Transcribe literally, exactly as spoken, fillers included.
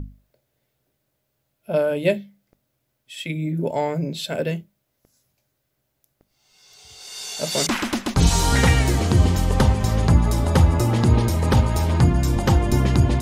Uh, yeah. See you on Saturday. Have fun.